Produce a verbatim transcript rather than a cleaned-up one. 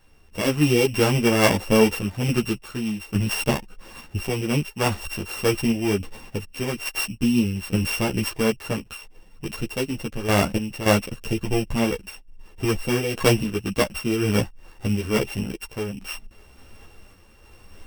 For every year John Gower felled some hundreds of trees from his stock. He formed immense rafts of floating wood, of joists, beams, and slightly squared trunks, which were taken to Parar in charge of capable pilots, who were thoroughly acquainted with the depths of the river and the direction of its currents.